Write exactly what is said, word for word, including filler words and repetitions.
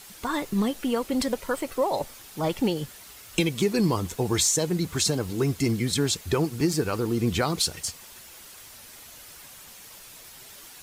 but might be open to the perfect role, like me. In a given month, over seventy percent of LinkedIn users don't visit other leading job sites.